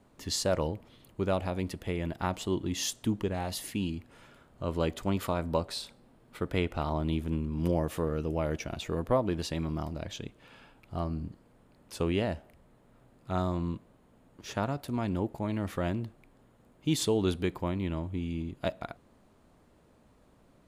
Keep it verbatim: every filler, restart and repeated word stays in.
to settle without having to pay an absolutely stupid ass fee of like twenty-five bucks for PayPal and even more for the wire transfer, or probably the same amount actually. Um, so yeah, um, shout out to my no-coiner friend. He sold his Bitcoin, you know, he, I, I